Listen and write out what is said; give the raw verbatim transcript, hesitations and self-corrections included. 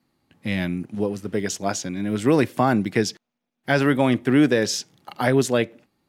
and what was the biggest lesson. And it was really fun because as we were going through this, I was like,